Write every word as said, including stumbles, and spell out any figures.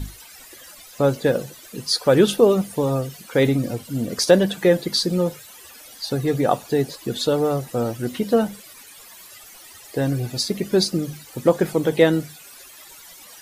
But yeah, it's quite useful for creating a, an extended to-game-tick signal. So here we update the observer uh, repeater. Then we have a sticky piston, the block in front again.